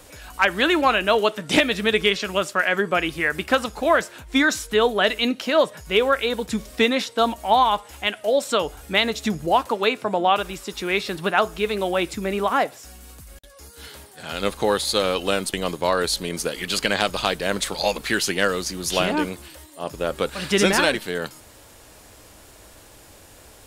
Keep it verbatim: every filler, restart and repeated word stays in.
I really want to know what the damage mitigation was for everybody here, because of course, Fierce still led in kills. They were able to finish them off and also managed to walk away from a lot of these situations without giving away too many lives. Yeah, and of course, uh, Lens being on the Varus means that you're just going to have the high damage for all the piercing arrows he was landing yeah. off of that. But, but Cincinnati Fear.